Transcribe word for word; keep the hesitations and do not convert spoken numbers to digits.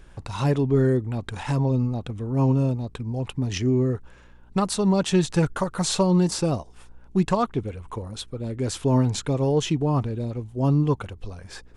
Not to Heidelberg, not to Hamelin, not to Verona, not to Montmajour, not so much as to Carcassonne itself. We talked of it, of course, but I guess Florence got all she wanted out of one look at a place.